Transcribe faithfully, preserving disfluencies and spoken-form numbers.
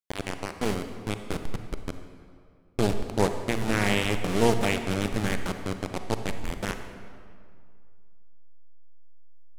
ถูกกดยังไงของโลกใบนี้ใช่ไหมครับ